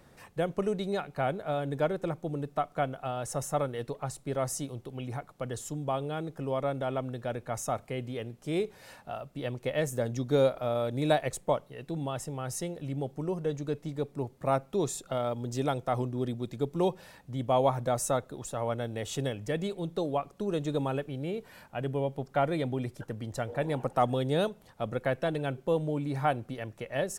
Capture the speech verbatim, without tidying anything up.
Dan perlu diingatkan, uh, negara telah pun menetapkan uh, sasaran iaitu aspirasi untuk melihat kepada sumbangan keluaran dalam negara kasar K D N K, uh, P M K S dan juga uh, nilai ekspor iaitu masing-masing lima puluh dan juga tiga puluh peratus uh, menjelang tahun dua ribu tiga puluh di bawah dasar keusahawanan nasional. Jadi untuk waktu dan juga malam ini ada beberapa perkara yang boleh kita bincangkan. Yang pertamanya uh, berkaitan dengan pemulihan P M K S